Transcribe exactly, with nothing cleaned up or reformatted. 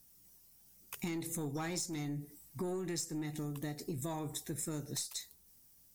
And for wise men, gold is the metal that evolved the furthest.